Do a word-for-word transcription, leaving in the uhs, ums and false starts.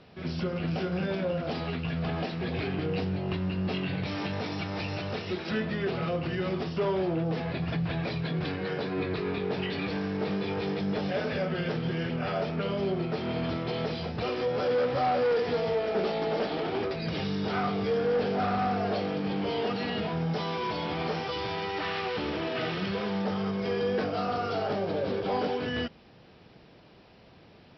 Turning your hair, the drinking of your soul, and everything I know, but the way your body goes, I'm getting high on you, I'm getting high on you.